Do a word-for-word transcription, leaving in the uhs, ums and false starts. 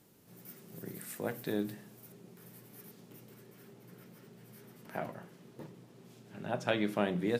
reflected power. And that's how you find V S